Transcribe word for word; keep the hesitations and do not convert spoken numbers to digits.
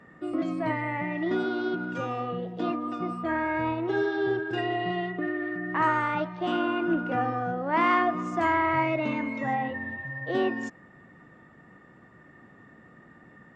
It's a sunny day, it's a sunny day. I can go outside and play. It's